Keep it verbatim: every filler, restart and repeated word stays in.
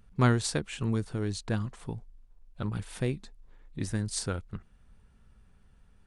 My reception with her is doubtful, and my fate is then certain.